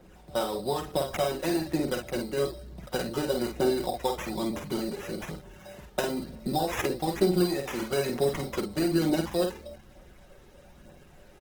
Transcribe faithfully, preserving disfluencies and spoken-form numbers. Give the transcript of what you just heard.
uh, word pattern, anything that can build a good understanding of what you want to do in the future. And most importantly, it is very important to build your network